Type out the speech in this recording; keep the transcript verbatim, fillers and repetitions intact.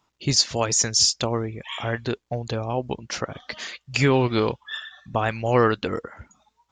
His voice and story are on the album track "Gyorgyo" by Moroder.